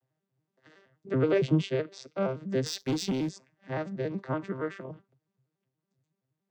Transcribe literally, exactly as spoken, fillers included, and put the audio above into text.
The relationships of this species have been controversial.